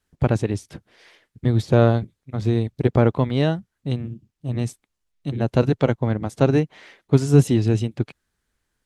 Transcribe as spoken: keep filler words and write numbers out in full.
para hacer esto. Me gusta, no sé, preparo comida en, en, es- en la tarde para comer más tarde, cosas así. O sea, siento que